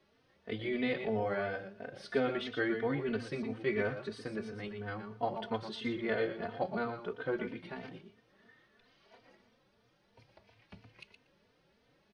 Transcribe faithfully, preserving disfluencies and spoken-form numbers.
a unit or a, a skirmish group or even a single figure, just send us an email, arcmasterstudio at hotmail dot co dot uk.